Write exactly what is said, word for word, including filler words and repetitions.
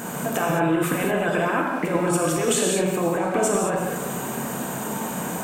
Mataven l'ofrena de gra, llavors els déus serien favorables a la